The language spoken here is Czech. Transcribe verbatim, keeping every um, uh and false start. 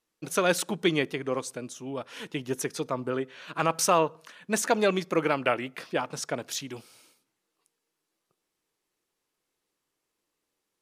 celé skupině těch dorostenců a těch děcek, co tam byli, a napsal, dneska měl mít program Dalík, já dneska nepřijdu.